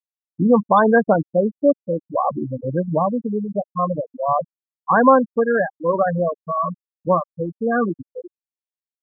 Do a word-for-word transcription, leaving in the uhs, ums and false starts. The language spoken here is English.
You can find us on Facebook, search Wobblies Unlimited, wobblies unlimited dot com and at blog. I'm on Twitter at Low by Hail Tom. We're on Patreon, we can